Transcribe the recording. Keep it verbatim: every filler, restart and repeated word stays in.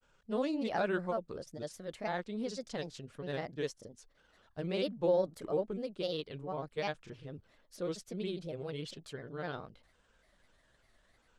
Knowing the utter hopelessness of attracting his attention from that distance, I made bold to open the gate and walk after him so as to meet him when he should turn round.